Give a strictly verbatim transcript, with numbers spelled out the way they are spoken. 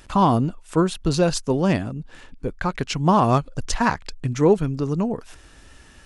Khan first possessed the land, but Cacamatzá attacked and drove him to the north.